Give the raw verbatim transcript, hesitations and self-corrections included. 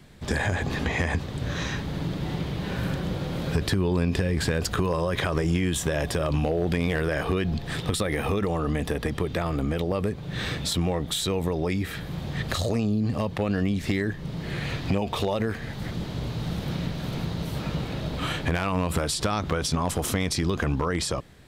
Dad, man. The tool intakes, that's cool. I like how they use that uh, molding or that hood. Looks like a hood ornament that they put down in the middle of it. Some more silver leaf. Clean up underneath here. No clutter. And I don't know if that's stock, but it's an awful fancy looking brace up.